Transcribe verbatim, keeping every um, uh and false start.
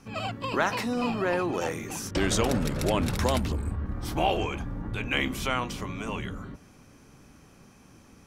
Raccoon Railways. There's only one problem. Smallwood. The name sounds familiar.